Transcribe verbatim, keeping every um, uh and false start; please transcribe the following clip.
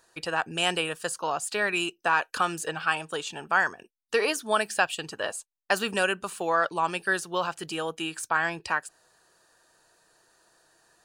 to that mandate of fiscal austerity that comes in a high inflation environment. There is one exception to this. As we've noted before, lawmakers will have to deal with the expiring tax